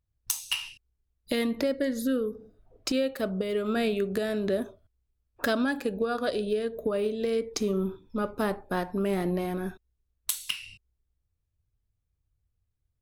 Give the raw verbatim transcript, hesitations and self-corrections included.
Entebbe Zoo tye kabedo ma i Uganda ka ma kigwoko iye kwayi lee tim mapatpat me anena.